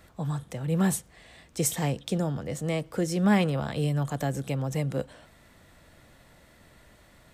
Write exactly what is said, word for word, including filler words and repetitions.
思っております。実際昨日もですね、くじまえには家の片付けも全部